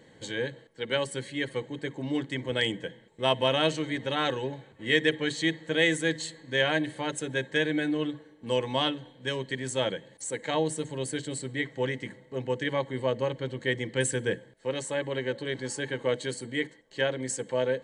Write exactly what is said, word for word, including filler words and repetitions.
trebuiau să fie făcute cu mult timp înainte. La barajul Vidraru e depășit treizeci de ani față de termenul normal de utilizare. Să cauți să folosești un subiect politic împotriva cuiva doar pentru că e din P S D, fără să aibă o legătură intrinsecă cu acest subiect, chiar mi se pare